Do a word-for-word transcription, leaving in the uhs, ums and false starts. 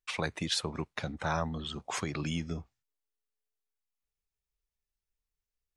refletir sobre o que cantamos, o que foi lido.